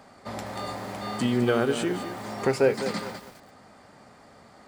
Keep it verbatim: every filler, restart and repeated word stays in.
Do you know how to shoot? Press X.